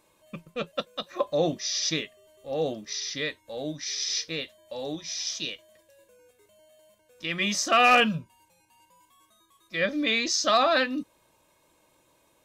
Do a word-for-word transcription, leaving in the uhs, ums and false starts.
Oh shit. Oh shit. Oh shit. Oh shit. Give me sun! Give me sun!